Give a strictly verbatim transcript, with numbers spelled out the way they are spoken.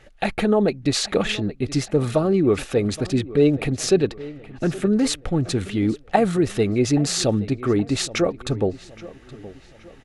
economic discussion, it is the value of things that is being considered, and from this point of view, everything is in some degree destructible.